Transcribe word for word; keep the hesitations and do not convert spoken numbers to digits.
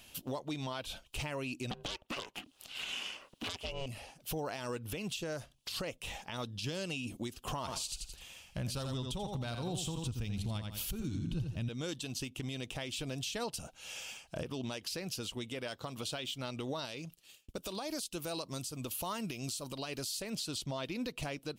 what we might carry in a backpack, packing for our adventure trek, our journey with Christ. And, and so, so we'll, we'll talk, talk about all sorts of things like food and emergency communication and shelter. Uh, it'll make sense as we get our conversation underway. But the latest developments and the findings of the latest census might indicate that